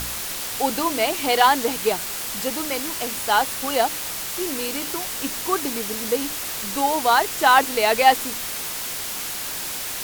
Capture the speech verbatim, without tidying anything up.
ਉਦੋਂ ਮੈਂ ਹੈਰਾਨ ਰਹਿ ਗਿਆ ਜਦੋਂ ਮੈਨੂੰ ਅਹਿਸਾਸ ਹੋਇਆ ਕੀ ਮੇਰੇ ਤੋਂ ਇੱਕੋ ਡਿਲੀਵਰੀ ਲਈ ਦੋ ਵਾਰ ਚਾਰਜ ਲਿਆ ਗਿਆ ਸੀ।